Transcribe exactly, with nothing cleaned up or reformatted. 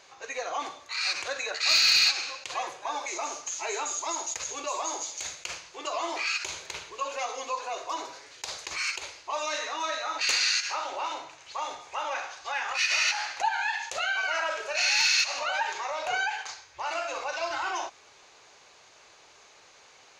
Retírala, vamos. Retírala, vamos. Vamos, vamos aquí, vamos. Ahí, vamos, vamos. Un, dos, vamos. Un, dos, vamos. Un, dos, cruzado, un, dos, cruzado, vamos. Vamos ahí, vamos ahí, vamos. Vamos, vamos. Vamos, vamos allá, vamos allá. Más rápido, vamos rápido, más rápido. Más rápido, falta una, vamos.